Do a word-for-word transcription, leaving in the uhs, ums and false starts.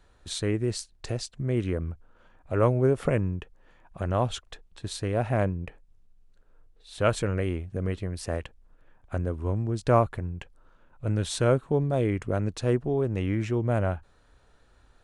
to see this test medium along with a friend and asked to see a hand. Certainly, the medium said, and the room was darkened, and the circle made round the table in the usual manner.